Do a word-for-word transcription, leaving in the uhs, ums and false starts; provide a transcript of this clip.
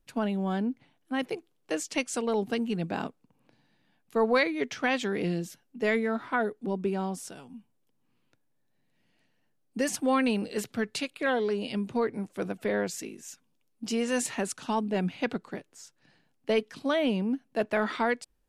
twenty-one, and I think this takes a little thinking about. For where your treasure is, there your heart will be also. This warning is particularly important for the Pharisees. Jesus has called them hypocrites. They claim that their hearts